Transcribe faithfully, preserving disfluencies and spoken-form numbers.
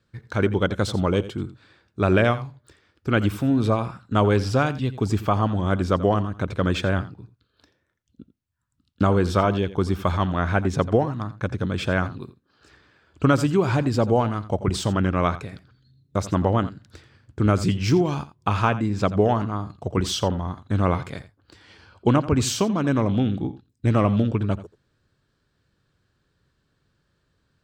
Karibu katika somo letu la leo. Tunajifunza nawezaje kuzifahamu ahadi za Bwana katika maisha yangu. Nawezaje kuzifahamu ahadi za Bwana katika maisha yangu. Tunazijua ahadi za Bwana kwa kulisoma neno lake. That's number one. Tunazijua ahadi za Bwana kwa kulisoma neno lake. Unapolisoma neno la Mungu, neno la Mungu lina